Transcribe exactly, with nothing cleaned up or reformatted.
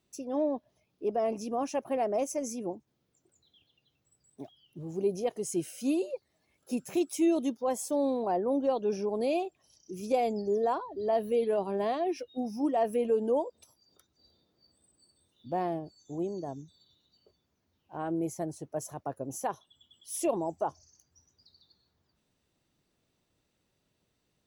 Sinon, eh ben, le dimanche après la messe, elles y vont. Non. Vous voulez dire que ces filles qui triturent du poisson à longueur de journée viennent là laver leur linge ou vous lavez le nôtre? Ben oui, madame. Ah, mais ça ne se passera pas comme ça. Sûrement pas.